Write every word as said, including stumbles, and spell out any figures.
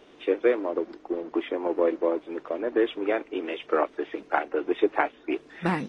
چهره ما رو گوش موبایل باز میکنه بهش میگن ایمیج پروسسینگ، پردازش تصویر. بله.